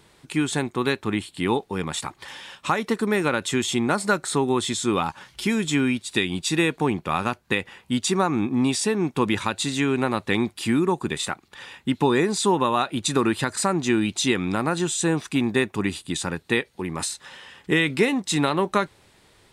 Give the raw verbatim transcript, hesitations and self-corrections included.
きゅうセントで取引を終えました。ハイテク銘柄中心ナスダック総合指数は きゅうじゅういってんいちゼロ ポイント上がって いちまんにせんとびはちじゅうななてんきゅうろく でした。一方円相場はいちドルひゃくさんじゅういちえんななじゅっせん付近で取引されております。えー、現地なのか